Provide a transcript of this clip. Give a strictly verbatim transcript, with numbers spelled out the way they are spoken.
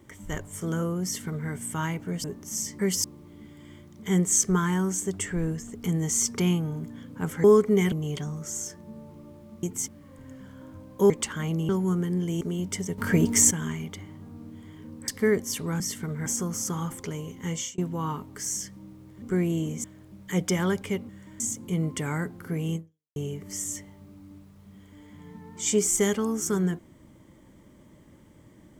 that flows from her fibrous roots, her and smiles the truth in the sting of her old needles. It's oh, tiny little woman, lead me to the creek side. Her skirts rust from her rustle softly as she walks. Breeze, a delicate in dark green leaves. She settles on the